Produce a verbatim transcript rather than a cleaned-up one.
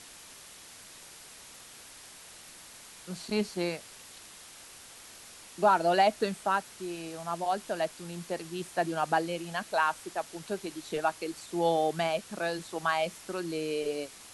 Sì, sì. Guarda, ho letto infatti una volta ho letto un'intervista di una ballerina classica, appunto, che diceva che il suo maître, il suo maestro le